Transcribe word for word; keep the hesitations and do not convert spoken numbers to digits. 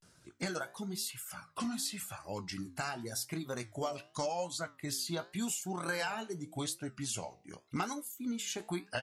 E allora come si fa? Come si fa oggi in Italia a scrivere qualcosa che sia più surreale di questo episodio? Ma non finisce qui, eh?